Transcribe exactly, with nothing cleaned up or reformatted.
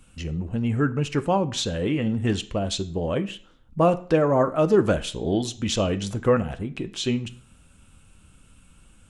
Jim Whinny heard Mister Fogg say in his placid voice, "But there are other vessels besides the Carnatic, it seems."